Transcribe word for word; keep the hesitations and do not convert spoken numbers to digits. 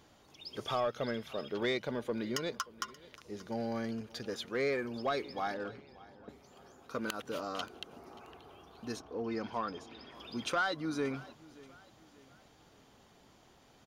the power coming from the red coming from the unit is going to this red and white wire coming out the uh, this O E M harness. We tried using